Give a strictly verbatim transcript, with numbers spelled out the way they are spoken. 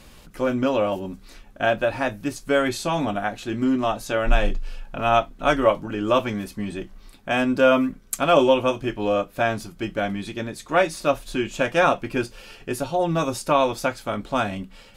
Glenn Miller album uh, that had this very song on it, actually, Moonlight Serenade. And uh, I grew up really loving this music. And um, I know a lot of other people are fans of big band music, and it's great stuff to check out because it's a whole nother style of saxophone playing.